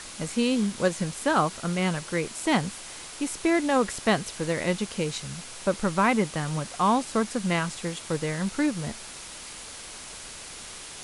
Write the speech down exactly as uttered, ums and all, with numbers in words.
As he was himself a man of great sense, he spared no expense for their education, but provided them with all sorts of masters for their improvement.